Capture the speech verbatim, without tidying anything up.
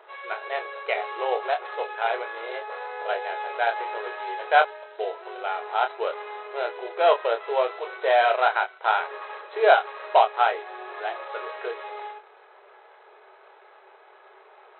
หนักแน่นแก่โลกและส่งท้ายวันนี้รายงานทางด้านเทคโนโลยีนะครับโบกมือลาพาสเวิร์ดเมื่อ Google เปิดตัวกุญแจรหัสผ่านเชื่อปลอดภัยและสะดวกขึ้น